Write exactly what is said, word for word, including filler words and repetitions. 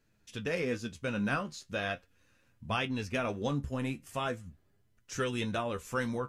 today as it's been announced that Biden has got a one point eight five trillion dollars framework